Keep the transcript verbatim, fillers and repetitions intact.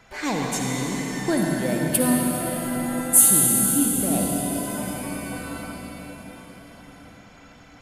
太极混元桩，请预备。